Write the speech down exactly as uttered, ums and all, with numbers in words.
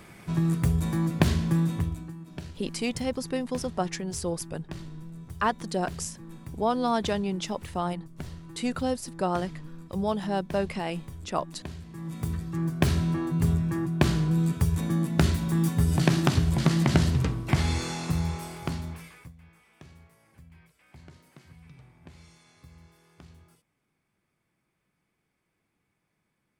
Heat two tablespoonfuls of butter in a saucepan. Add the ducks, one large onion chopped fine, two cloves of garlic and one herb bouquet chopped.